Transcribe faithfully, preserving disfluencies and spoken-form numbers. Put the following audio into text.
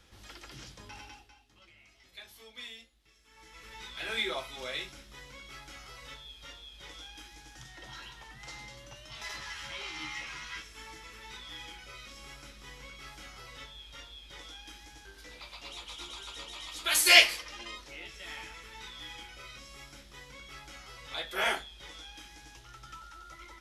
Can't fool me. I know you, Aquaway. Spastic! I burn!